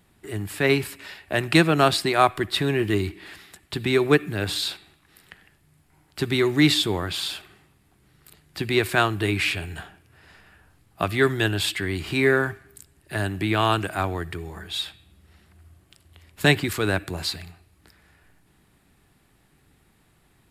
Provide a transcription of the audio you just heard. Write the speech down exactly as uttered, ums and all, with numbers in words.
in faith and given us the opportunity to be a witness, to be a resource, to be a foundation of your ministry here and beyond our doors. Thank you for that blessing.